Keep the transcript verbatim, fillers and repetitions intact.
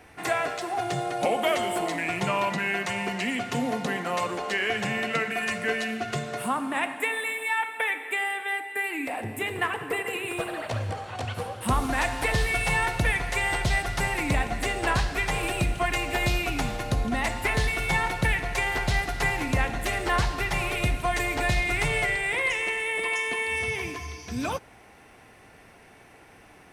हो गल सुनी ना मेरी नी तू बिना रुके ही लड़ी गई। हाँ मैं चलिया पेके वे तेरी अज नागनी। हाँ मैं चलिया पेके वे तेरी अज नागनी पड़ी गई। मैं चलिया पेके वे तेरी अज नागनी पड़ी गई। लो